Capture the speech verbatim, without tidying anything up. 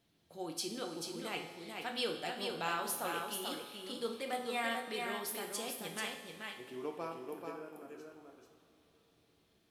Hồi chiến lược của khối này, phát biểu tại buổi báo sau lễ ký, Thủ tướng Tây Ban Nha Pedro Sánchez nhấn mạnh